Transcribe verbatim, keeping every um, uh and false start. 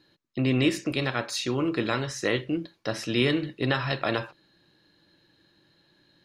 In den nächsten Generationen gelang es selten, das Lehen innerhalb einer